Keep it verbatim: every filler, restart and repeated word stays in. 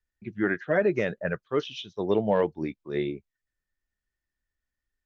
if you were to try it again and approach it just a little more obliquely,